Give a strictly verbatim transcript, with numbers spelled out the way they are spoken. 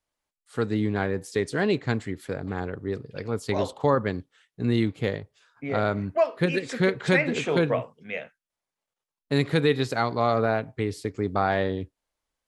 for the United States or any country for that matter, really. Like, let's say well, it was Corbyn in the U K. Yeah. Um, well, could it's could, a potential could, could, problem, yeah. And could they just outlaw that basically by